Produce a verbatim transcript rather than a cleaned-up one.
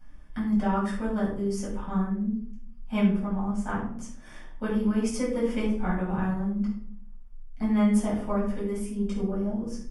and the dogs were let loose upon him from all sides, but he wasted the fifth part of Ireland, and then set forth for the sea to Wales.